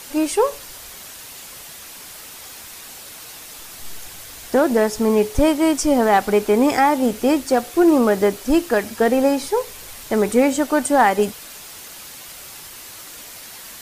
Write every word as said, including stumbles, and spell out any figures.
મૂકીશું. તો દસ મિનિટ થઈ ગઈ છે. હવે આપણે તેને આ રીતે ચપ્પુની મદદથી કટ કરી લઈશું. તમે જોઈ શકો છો આ રીતે